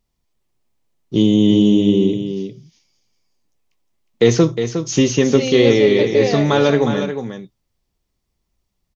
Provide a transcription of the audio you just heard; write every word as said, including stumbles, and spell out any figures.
Y eso, eso sí siento Sí, yo siento que es un que mal es un mal argumento. argumento.